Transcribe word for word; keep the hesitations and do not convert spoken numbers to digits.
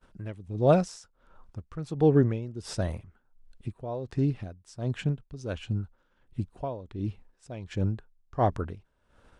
Nevertheless, the principle remained the same. Equality had sanctioned possession. Equality sanctioned property.